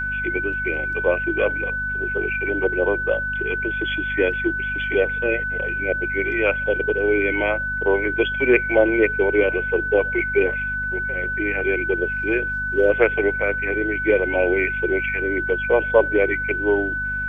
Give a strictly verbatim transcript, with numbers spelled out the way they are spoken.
في بدزگان بباسی دابنا مثلا شرين ببنا ردا بسش سياسي وبسش سياسي يعني بجوري ياسا لبدوية ما روحي دستوري كمان يكوري على صدق بيش بيح وكانتي هريم دبسري لأساس وكانتي هريم مش ديار ماوي سلوش هريم بسوار صار دياري كدو